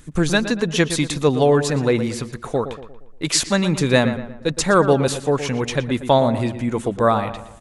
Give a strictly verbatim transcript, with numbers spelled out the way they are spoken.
presented the gypsy to the lords and ladies of the court, explaining to them the terrible misfortune which had befallen his beautiful bride.